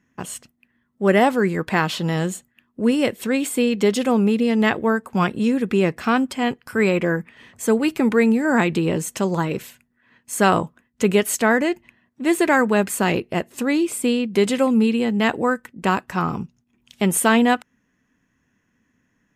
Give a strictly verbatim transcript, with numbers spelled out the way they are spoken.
Whatever your passion is, we at three C Digital Media Network want you to be a content creator so we can bring your ideas to life. So, to get started, visit our website at three c digital media network dot com and sign up